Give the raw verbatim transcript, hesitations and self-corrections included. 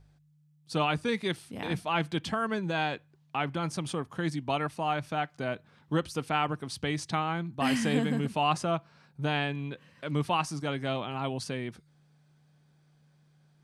So I think if yeah. if I've determined that I've done some sort of crazy butterfly effect that rips the fabric of space-time by saving Mufasa, then Mufasa's got to go, and I will save